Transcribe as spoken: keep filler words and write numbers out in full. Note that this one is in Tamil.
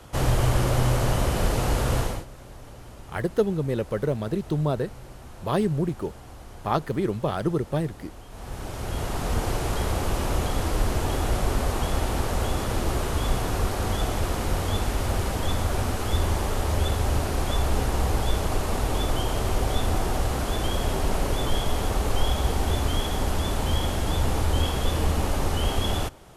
அடுத்தவங்க மேல படுற மாதிரி தும்மாத, வாய மூடிக்கோ. பார்க்கவே ரொம்ப அருவருப்பா இருக்கு.